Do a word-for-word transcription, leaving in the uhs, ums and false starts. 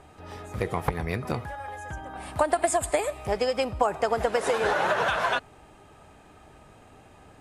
¿De confinamiento? ¿Cuánto pesa usted? ¿A ti qué te importa cuánto peso yo?